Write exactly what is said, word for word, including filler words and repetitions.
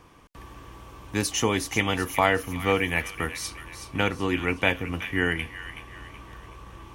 This choice came under fire from voting experts, notably Rebecca McCreary.